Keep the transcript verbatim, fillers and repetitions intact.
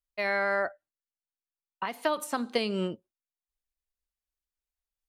where I felt something